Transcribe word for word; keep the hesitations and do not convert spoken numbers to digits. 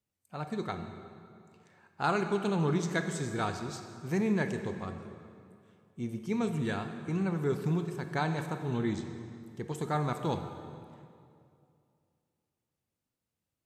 Αλλά ποιοι το κάνουν. Άρα λοιπόν το να γνωρίζει κάποιος τις δράσεις δεν είναι αρκετό πάντα. Η δική μας δουλειά είναι να βεβαιωθούμε ότι θα κάνει αυτά που γνωρίζει. Και πώς το κάνουμε αυτό?